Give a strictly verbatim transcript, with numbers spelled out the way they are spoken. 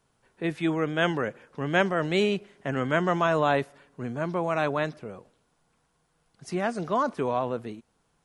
If you remember it, remember me and remember my life, remember what I went through. Because he hasn't gone through all of it.